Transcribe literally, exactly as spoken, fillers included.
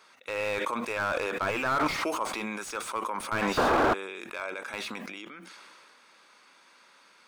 äh, kommt der äh, Beilagenspruch, auf den das ist ja vollkommen fein, ich, äh, da, da kann ich mit leben.